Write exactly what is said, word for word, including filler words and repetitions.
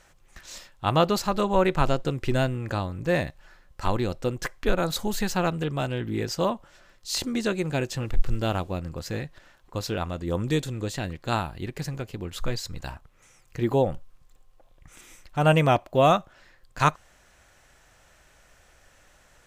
아마도 사도 바울이 받았던 비난 가운데 바울이 어떤 특별한 소수의 사람들만을 위해서 신비적인 가르침을 베푼다라고 하는 것에 것을 아마도 염두에 둔 것이 아닐까 이렇게 생각해 볼 수가 있습니다. 그리고 하나님 앞과 각